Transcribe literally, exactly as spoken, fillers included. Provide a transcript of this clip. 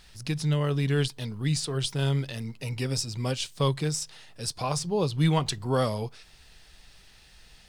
is get to know our leaders and resource them and, and give us as much focus as possible as we want to grow.